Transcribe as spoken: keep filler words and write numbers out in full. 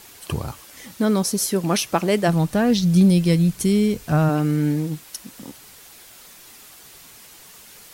histoire. Non, non, c'est sûr. Moi, je parlais davantage d'inégalité... Euh...